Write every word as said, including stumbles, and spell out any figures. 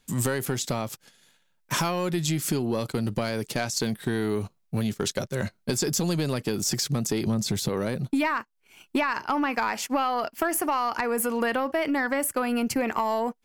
very first off, how did you feel welcomed by the cast and crew when you first got there? It's it's only been like a six months, eight months or so, right? Yeah. Yeah. Oh my gosh. Well, first of all, I was a little bit nervous going into an all